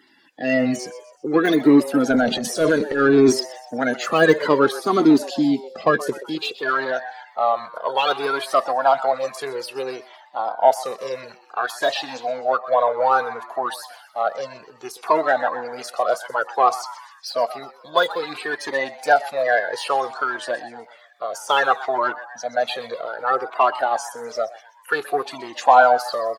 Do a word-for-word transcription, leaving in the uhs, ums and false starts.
And we're going to go through, as I mentioned, seven areas. We're going to try to cover some of those key parts of each area. Um, a lot of the other stuff that we're not going into is really uh, also in our sessions when we work one-on-one, and of course uh, in this program that we released called S P M I Plus. So if you like what you hear today, definitely I, I strongly encourage that you uh, sign up for it. As I mentioned uh, in our other podcast, there's a free fourteen-day trial, so